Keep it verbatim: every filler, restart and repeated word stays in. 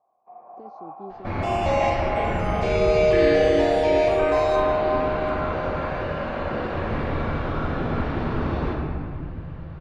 在手臂上面。